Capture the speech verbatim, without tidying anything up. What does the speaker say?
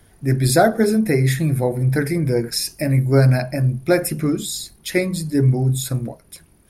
The bizarre presentation involving thirteen ducks, an iguana and platypus changed the mood somewhat.